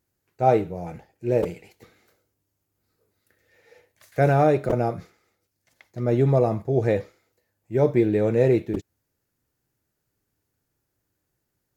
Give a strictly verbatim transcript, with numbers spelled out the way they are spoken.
taivaan leirit. Tänä aikana tämä Jumalan puhe Jobille on erityisesti